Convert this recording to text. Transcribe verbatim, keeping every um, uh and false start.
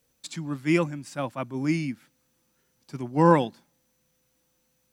to reveal himself, I believe, to the world.